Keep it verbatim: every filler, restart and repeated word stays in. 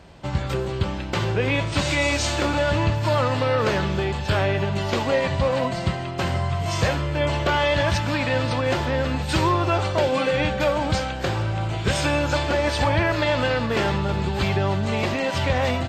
They took a student farmer and they tied him to a post. They sent their finest greetings with him to the Holy Ghost. This is a place where men are men and we don't need his kind.